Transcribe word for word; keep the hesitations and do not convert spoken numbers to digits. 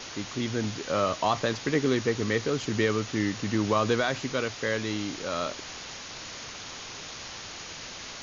the Cleveland uh, offense, particularly Baker Mayfield, should be able to to do well. They've actually got a fairly uh,